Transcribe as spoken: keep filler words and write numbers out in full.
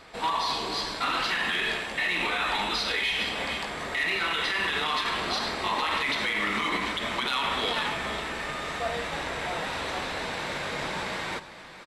Parcels unattended anywhere on the station. Any unattended articles are likely to be removed without warning.